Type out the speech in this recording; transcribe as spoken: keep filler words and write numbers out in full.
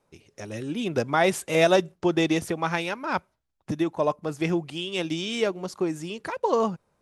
Ela é linda, mas ela poderia ser uma rainha má, entendeu? Coloca umas verruguinhas ali, algumas coisinhas e acabou.